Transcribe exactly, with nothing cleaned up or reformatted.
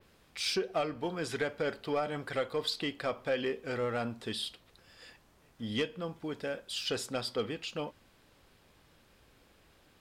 Trzy albumy z repertuarem krakowskiej kapeli rorantystów. Jedną płytę z szesnastowieczną